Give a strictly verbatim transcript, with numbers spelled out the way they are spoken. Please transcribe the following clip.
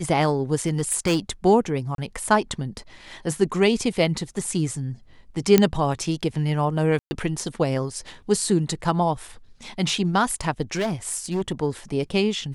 Elle was in a state bordering on excitement as the great event of the season, the dinner party given in honour of the Prince of Wales, was soon to come off, and she must have a dress suitable for the occasion.